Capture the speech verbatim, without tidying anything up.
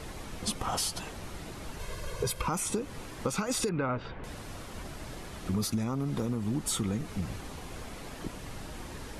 Es passte. Es passte? Was heißt denn das? Du musst lernen, deine Wut zu lenken.